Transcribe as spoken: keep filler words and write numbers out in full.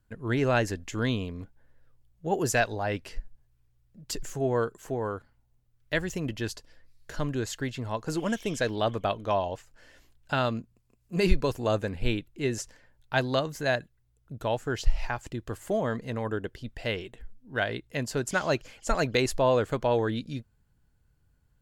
Realize a Dream, what was that like to, for for everything to just come to a screeching halt? Because one of the things I love about golf, um, maybe both love and hate, is I love that golfers have to perform in order to be paid, right? And so it's not like it's not like baseball or football where you, you